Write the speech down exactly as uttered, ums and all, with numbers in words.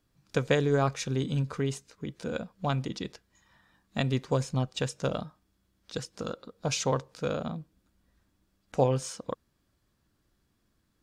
the value actually increased with uh, one digit, and it was not just a just a, a short uh, pulse. Or